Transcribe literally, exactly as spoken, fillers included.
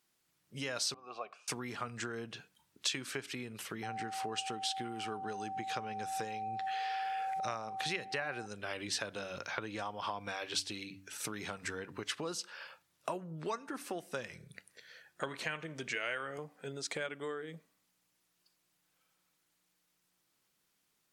Yeah, some of those like three hundred, two fifty and three hundred four-stroke scooters were really becoming a thing. Because, um, yeah, Dad in the nineties had a, had a Yamaha Majesty three hundred, which was a wonderful thing. Are we counting the gyro in this category?